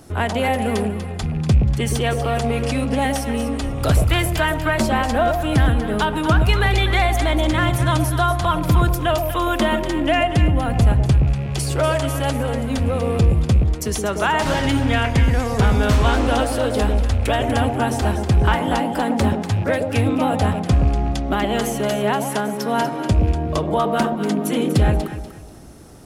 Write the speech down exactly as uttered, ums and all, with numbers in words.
I dey alone. This year God make you bless me. Cause this kind pressure no fi handle. I've been working many days, many nights non-stop on foot, no food and daily water. This road is a lonely road. To survive only me I know. I'm a one girl soldier, dreadlock rasta, high like ganja, breaking border. My say yes and toi, Oboba Minty Jack.